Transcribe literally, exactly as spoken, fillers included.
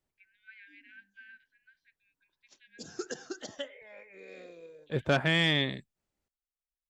Estás en,